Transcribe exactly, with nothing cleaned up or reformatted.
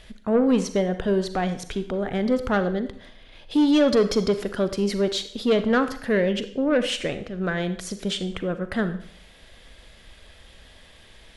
always been opposed by his people and his parliament, he yielded to difficulties which he had not courage or strength of mind sufficient to overcome.